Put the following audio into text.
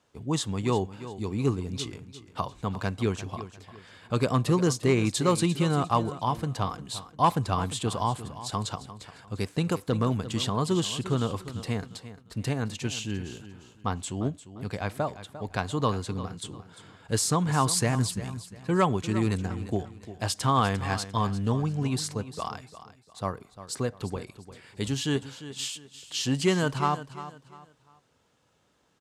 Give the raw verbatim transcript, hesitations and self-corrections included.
为什么又有一个连结？好，那我们看第二句话。Okay, until this day, 直到这一天呢 I would oftentimes, oftentimes 就是 often, 常常 Okay, think of the moment 就想到这个时刻呢 of content, content 就是满足 Okay, I felt 我感受到的这个满足 It somehow saddens me 这让我觉得有点难过 As time has unknowingly slipped by Sorry, slipped away 也就是时间呢它